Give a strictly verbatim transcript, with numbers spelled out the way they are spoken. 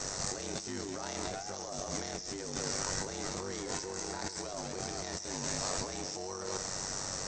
Lane two, Ryan Casella of Mansfield. Lane three, Jordan Maxwell, Whitman Hanson. Lane four,